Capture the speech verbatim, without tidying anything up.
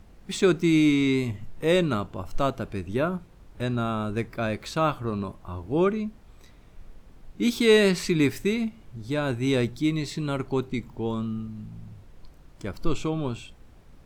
Πείσε ότι ένα από αυτά τα παιδιά, ένα δεκαεξάχρονο αγόρι, είχε συλληφθεί για διακίνηση ναρκωτικών. Και αυτός όμως